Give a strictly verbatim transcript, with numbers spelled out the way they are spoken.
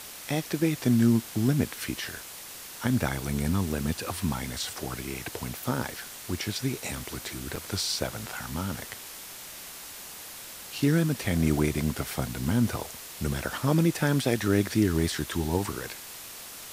Activate the new limit feature. I'm dialing in a limit of minus forty-eight point five, which is the amplitude of the seventh harmonic. Here I'm attenuating the fundamental, no matter how many times I drag the eraser tool over it.